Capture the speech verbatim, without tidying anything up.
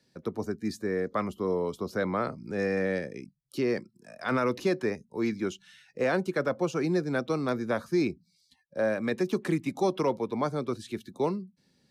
τοποθετήσετε πάνω στο, στο θέμα ε, και αναρωτιέται ο ίδιος εάν και κατά πόσο είναι δυνατόν να διδαχθεί ε, με τέτοιο κριτικό τρόπο το μάθημα των θρησκευτικών